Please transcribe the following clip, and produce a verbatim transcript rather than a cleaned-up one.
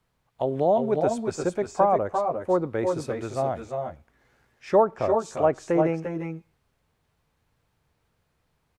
along, along with the specific, with the specific products, products for the basis, for the basis of, design. of design. Shortcuts, Shortcuts like stating, like stating